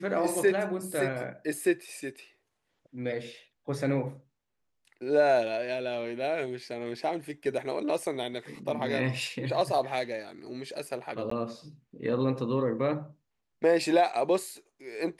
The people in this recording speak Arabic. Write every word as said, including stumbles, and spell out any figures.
فرقة هو السيتي بتلعب وانت. السيتي السيتي السيتي. ماشي، خوسانوف. لا لا يا لهوي، لا مش انا مش هعمل فيك كده، احنا قلنا اصلا يعني نختار حاجه ماشي. مش اصعب حاجه يعني، ومش اسهل حاجه برضه. خلاص، يلا انت دورك بقى. ماشي، لا بص، انت